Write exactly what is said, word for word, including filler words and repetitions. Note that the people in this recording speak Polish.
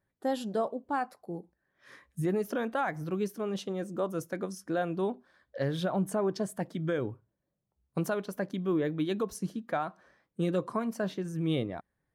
też do upadku. Z jednej strony tak, z drugiej strony się nie zgodzę z tego względu, że on cały czas taki był. On cały czas taki był, jakby jego psychika nie do końca się zmienia.